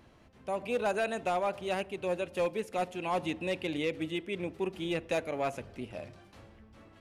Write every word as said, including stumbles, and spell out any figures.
तौकीर राजा ने दावा किया है कि दो हज़ार चौबीस का चुनाव जीतने के लिए बीजेपी नूपुर की हत्या करवा सकती है।